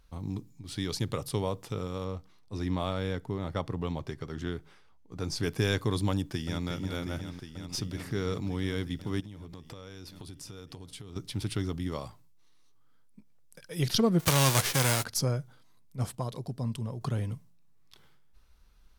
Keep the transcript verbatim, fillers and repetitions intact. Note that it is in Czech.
a musí vlastně pracovat a zajímá je jako nějaká problematika, takže ten svět je jako rozmanitý a ne, ne, ne, ne. Se bych, moje výpovědní hodnota je z pozice toho, čím se člověk zabývá. Jak třeba vypadala vaše reakce na vpád okupantů na Ukrajinu?